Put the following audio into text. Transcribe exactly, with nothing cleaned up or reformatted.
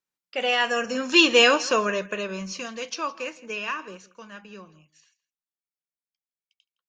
Creador de un video sobre prevención de choques de aves con aviones.